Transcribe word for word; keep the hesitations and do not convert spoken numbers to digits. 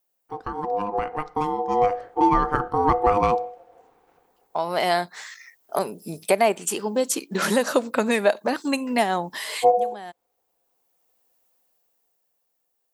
Ồ vậy à? Ờ, cái này thì chị không biết, chị đúng là không có người bạn Bắc Ninh nào, nhưng mà